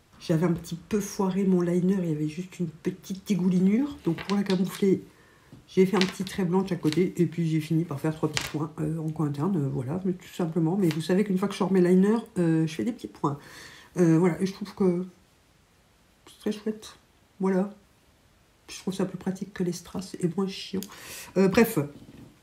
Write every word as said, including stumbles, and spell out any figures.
J'avais un petit peu foiré mon liner, il y avait juste une petite égoulinure. Donc pour la camoufler, j'ai fait un petit trait blanche à côté et puis j'ai fini par faire trois petits points euh, en coin interne. Euh, voilà, mais tout simplement. Mais vous savez qu'une fois que je sors mes liners, euh, je fais des petits points. Euh, voilà, et je trouve que c'est très chouette. Voilà. Je trouve ça plus pratique que les strass et moins chiant. Euh, bref,